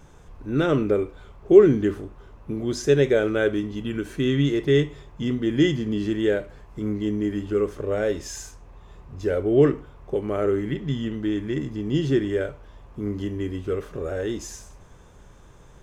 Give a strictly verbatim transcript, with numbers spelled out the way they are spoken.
namdal hol ndefu ngu Sénégal naɓe jiiɗi no feewi ete yimɓe leydi Nigéria genniri jollof rice jaabowol ko maaroye liɗɗi yimɓe leydi Nigéria genniri jollof rice